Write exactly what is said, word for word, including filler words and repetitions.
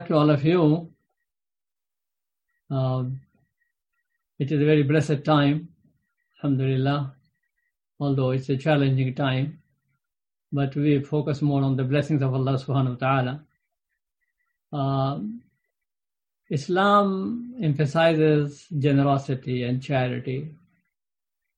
to all of you. Um, it is a very blessed time, alhamdulillah, although it's a challenging time, but we focus more on the blessings of Allah subhanahu wa ta'ala. Um, Islam emphasizes generosity and charity.